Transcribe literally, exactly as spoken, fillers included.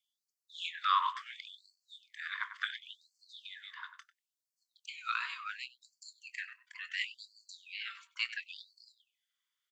ايوه ايوه، كانت كانت ايام لطيفة.